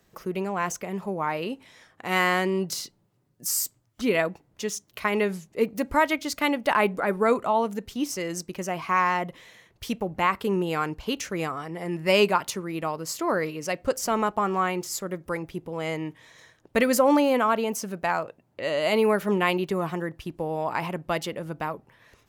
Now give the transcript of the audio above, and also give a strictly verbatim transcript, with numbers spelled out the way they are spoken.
including Alaska and Hawaii. And, you know, just kind of, it, the project just kind of, I, I wrote all of the pieces because I had people backing me on Patreon, and they got to read all the stories. I put some up online to sort of bring people in, but it was only an audience of about uh, anywhere from ninety to one hundred people. I had a budget of about